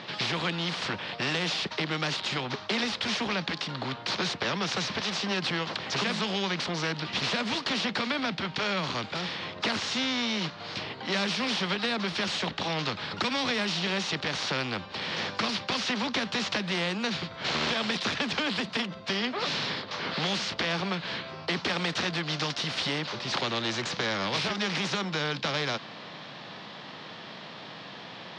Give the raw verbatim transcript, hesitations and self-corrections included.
Je renifle, lèche et me masturbe. Et laisse toujours la petite goutte. Le sperme, ça c'est petite signature. C'est comme Zorro avec son Z. J'avoue que j'ai quand même un peu peur. Hein? Car si... Et un jour, je venais à me faire surprendre. Comment réagiraient ces personnes? Quand pensez-vous qu'un test A D N permettrait de détecter mon sperme et permettrait de m'identifier? Ils se croient dans les experts. On va faire venir Grissom de El Taré, là.